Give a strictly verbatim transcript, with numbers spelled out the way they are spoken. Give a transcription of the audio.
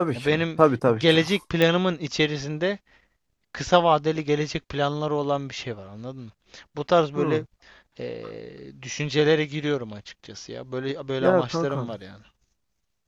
Tabii Ya ki. benim Tabii tabii ki. gelecek planımın içerisinde kısa vadeli gelecek planları olan bir şey var, anladın mı? Bu tarz böyle Hı. eee, düşüncelere giriyorum açıkçası ya. Böyle böyle Ya amaçlarım kanka. var yani.